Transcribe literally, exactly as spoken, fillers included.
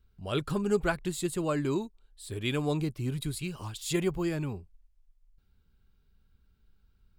మల్ఖంబ్ను practice చేసేవాళ్ళు శరీరం వంగే తీరు చూసి ఆశ్చర్యపోయాను!